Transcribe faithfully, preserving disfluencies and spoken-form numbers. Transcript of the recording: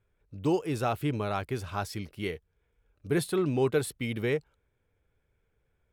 دو اضافی مراکز حاصل کئے برسٹل موٹر اسپیڈ وے